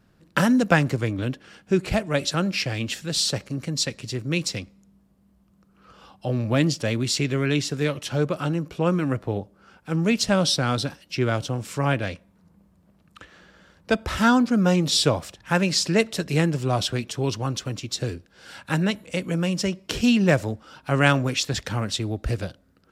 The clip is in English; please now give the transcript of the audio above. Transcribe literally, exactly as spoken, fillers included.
and the Bank of England, who kept rates unchanged for the second consecutive meeting. On Wednesday, we see the release of the October unemployment report, and retail sales are due out on Friday. The pound remains soft, having slipped at the end of last week towards one twenty-two, and it remains a key level around which the currency will pivot.